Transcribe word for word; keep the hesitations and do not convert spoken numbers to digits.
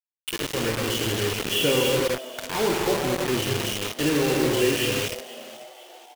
information. So how important is it in an organization